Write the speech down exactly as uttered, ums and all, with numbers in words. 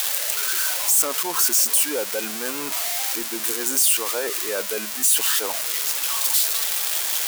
Saint-Ours se situe à d'Almen et de Grésy-sur-Ray et à d'Alby-sur-Chéran.